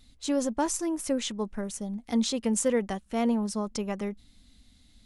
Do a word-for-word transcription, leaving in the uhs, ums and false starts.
She was a bustling, sociable person, and she considered that Fanny was altogether